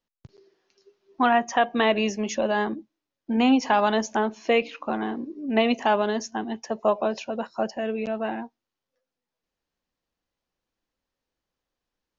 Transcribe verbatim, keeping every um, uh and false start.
مرتب مریض میشدم، نمیتوانستم فکر کنم، نمیتوانستم اتفاقات را به خاطر بیاورم.